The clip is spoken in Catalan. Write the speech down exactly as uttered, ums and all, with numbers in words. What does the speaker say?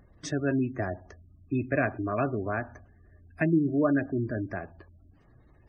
Serenitat i prat mal adobat a ningú han acontentat.